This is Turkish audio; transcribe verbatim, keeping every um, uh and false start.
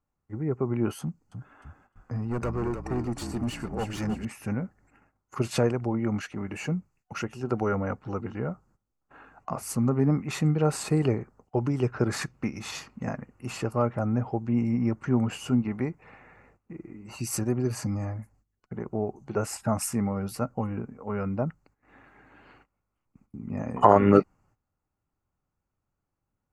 gibi yapabiliyorsun. E, ya da böyle deriyle çizilmiş bir objenin üstünü fırçayla boyuyormuş gibi düşün. O şekilde de boyama yapılabiliyor. Aslında benim işim biraz şeyle, hobiyle karışık bir iş. Yani iş yaparken de hobiyi yapıyormuşsun gibi e, hissedebilirsin yani. Böyle o biraz şanslıyım o yüzden, o, o yönden. Yani Anladım.